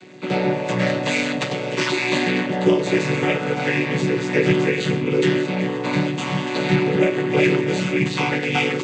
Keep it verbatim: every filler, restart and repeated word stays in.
Closest and right the pain is this hesitation blues. The record played on the streets for many years.